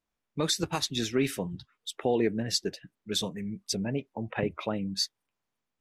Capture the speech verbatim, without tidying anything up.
Most of the passengers' refund was poorly administered, resulting to many unpaid claims.